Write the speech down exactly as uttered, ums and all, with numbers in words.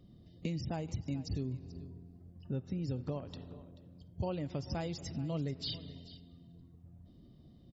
insight into the things of God. Paul emphasized knowledge.